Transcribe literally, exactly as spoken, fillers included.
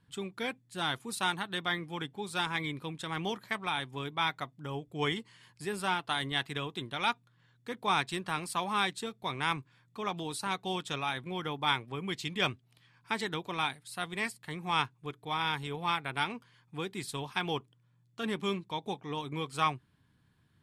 Chung kết giải Futsal hát đê Bank vô địch quốc gia hai không hai mốt khép lại với ba cặp đấu cuối diễn ra tại nhà thi đấu tỉnh Đắk Lắk. Kết quả chiến thắng sáu hai trước Quảng Nam, câu lạc bộ Saco trở lại ngôi đầu bảng với mười chín điểm. Hai trận đấu còn lại, Savines Khánh Hòa vượt qua Hiếu Hoa Đà Nẵng với tỷ số hai một. Tân Hiệp Hưng có cuộc lội ngược dòng